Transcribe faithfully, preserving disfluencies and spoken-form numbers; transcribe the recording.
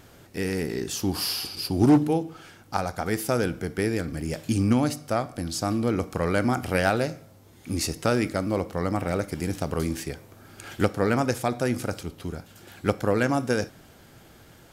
eh, sus, su grupo a la cabeza del P P de Almería y no está pensando en los problemas reales ni se está dedicando a los problemas reales que tiene esta provincia. Los problemas de falta de infraestructura, los problemas de